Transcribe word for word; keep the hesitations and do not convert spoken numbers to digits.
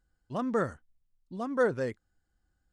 Lumber! Lumber, they